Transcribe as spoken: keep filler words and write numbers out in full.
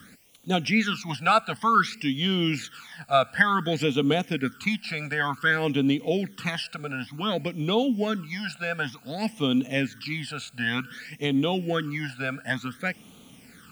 Now, Jesus was not the first to use uh, parables as a method of teaching. They are found in the Old Testament as well, but no one used them as often as Jesus did, and no one used them as effectively.